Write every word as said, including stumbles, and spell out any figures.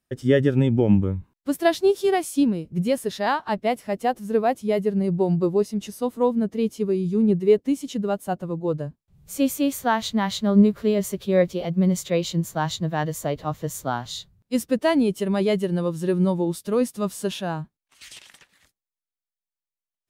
ядерные бомбы. Пострашней Хиросимы, где США опять хотят взрывать ядерные бомбы. восемь часов ровно третьего июня две тысячи двадцатого года. си си слэш National Nuclear Security Administration слэш Nevada Site Office слэш Испытание термоядерного взрывного устройства в США.